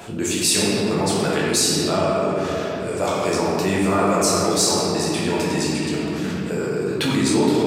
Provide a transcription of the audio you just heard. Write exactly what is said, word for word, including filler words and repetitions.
de fiction, notamment ce qu'on appelle le cinéma, euh, va représenter vingt à vingt-cinq pour cent des étudiantes et des étudiants. Euh, tous les autres